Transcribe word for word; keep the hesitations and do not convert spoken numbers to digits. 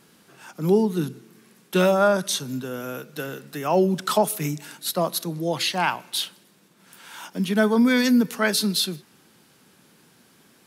And all the dirt and uh, the, the old coffee starts to wash out. And you know, when we're in the presence of